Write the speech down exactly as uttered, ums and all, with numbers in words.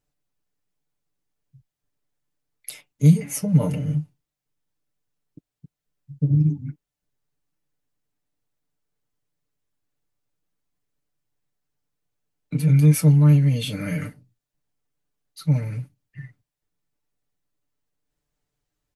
え、そうなの？うん。全然そんなイメージないの。そうなの？